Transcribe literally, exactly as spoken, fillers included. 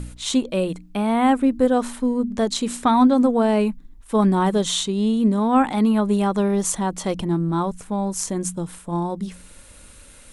She ate every bit of food that she found on the way, for neither she nor any of the others had taken a mouthful since the fall before.